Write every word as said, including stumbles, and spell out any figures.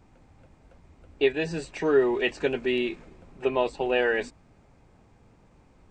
If this is true, it's going to be the most hilarious.